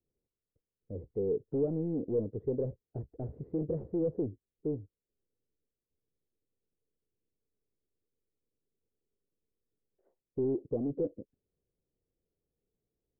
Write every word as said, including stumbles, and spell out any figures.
Este, tú a mí, bueno, tú siempre, has- has- así siempre has sido así, tú. Tú, tú a mí que,